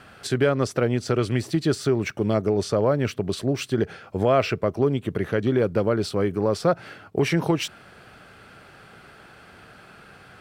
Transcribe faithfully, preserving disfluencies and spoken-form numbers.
себя на странице разместите ссылочку на голосование, чтобы слушатели, ваши поклонники приходили и отдавали свои голоса. Очень хочется...